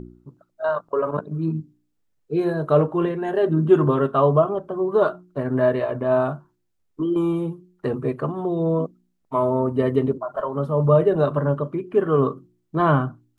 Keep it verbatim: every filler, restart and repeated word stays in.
Udah pulang lagi. Iya, kalau kulinernya jujur baru tahu banget aku gak. Kayak dari ada mie, tempe kemul, mau jajan di Pasar Wonosobo aja nggak pernah kepikir dulu. Nah,